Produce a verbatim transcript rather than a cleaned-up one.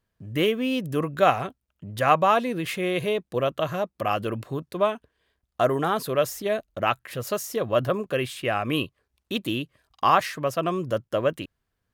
देवी दुर्गा जाबालिऋषेः पुरतः प्रादुर्भूत्वा अरुणासुरस्य राक्षसस्य वधं करिष्यामि इति आश्वसनं दत्तवती।